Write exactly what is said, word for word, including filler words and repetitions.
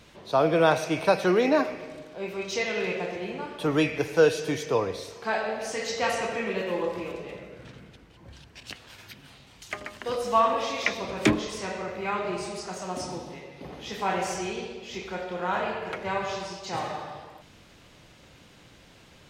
So I'm going to ask Ekaterina to read the first two stories. Să citească primele două pilde. Toți vameșii și păcătoșii se apropiau de Iisus ca să-L asculte. Și farisei și cărturarii cârteau și ziceau: